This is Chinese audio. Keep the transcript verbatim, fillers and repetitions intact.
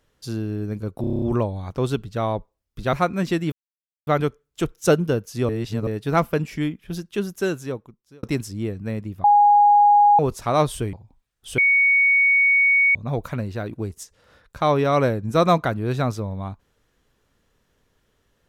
是那个孤楼啊，都是比较比较，它那些地方就就真的只有一些，就它分区就是就是真的只有只有电子业那些地方。我查到水水，然后我看了一下位置，靠腰嘞，你知道那种感觉就像什么吗？